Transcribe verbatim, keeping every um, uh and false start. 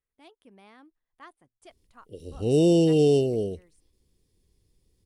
Thank you, ma'am. That's a tip-top book. Oh.